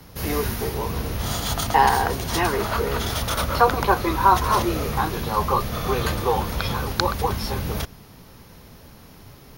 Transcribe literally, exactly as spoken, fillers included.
Beautiful woman. And very pretty. Tell me, Catherine, how, how he and Adele got really launched. What, what set them?